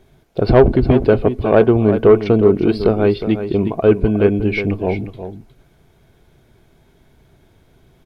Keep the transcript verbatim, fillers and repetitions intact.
Das Hauptgebiet der Verbreitung in Deutschland und Österreich liegt im alpenländischen Raum.